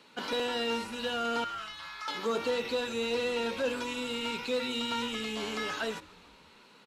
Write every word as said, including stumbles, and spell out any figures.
تزرع قوتك بروي كري حيف